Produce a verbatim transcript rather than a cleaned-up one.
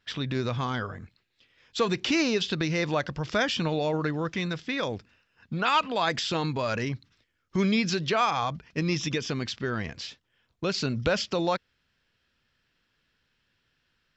actually do the hiring. So the key is to behave like a professional already working in the field, not like somebody who needs a job and needs to get some experience. Listen, best of luck.